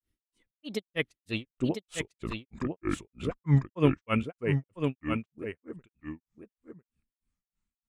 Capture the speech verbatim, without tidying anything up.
He detected the he detected the more than one thing, more than one thing with women.